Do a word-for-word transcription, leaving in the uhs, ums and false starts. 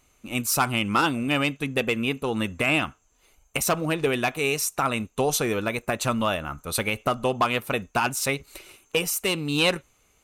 en San Germán, un evento independiente donde, damn, esa mujer de verdad que es talentosa y de verdad que está echando adelante. O sea que estas dos van a enfrentarse este miércoles